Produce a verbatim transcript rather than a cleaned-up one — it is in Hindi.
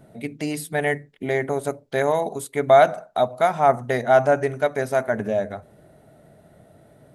कि तीस मिनट लेट हो सकते हो, उसके बाद आपका हाफ डे, आधा दिन का पैसा कट जाएगा।